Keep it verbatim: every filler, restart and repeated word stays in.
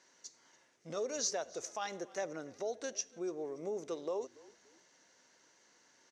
Notice that to find the Thevenin voltage, we will remove the load.